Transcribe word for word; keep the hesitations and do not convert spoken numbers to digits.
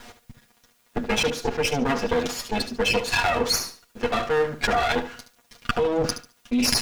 The bishop's official residence is the bishop's house, the upper drive, old East